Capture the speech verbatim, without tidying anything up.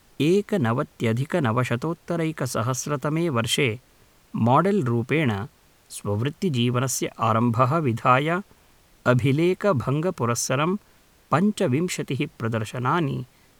एकनवत्यधिकनवशतोत्तरैकसहस्रतमे वर्षे माडेल् रूपेण स्ववृत्तिजीवनस्य आरम्भः विधाय अभिलेखभङ्गपुरस्सरं पञ्चविंशतिः प्रदर्शनानि